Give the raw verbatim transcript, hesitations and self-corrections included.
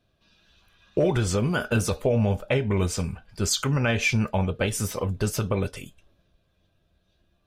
Autism is a form of ableism, discrimination on the basis of disability.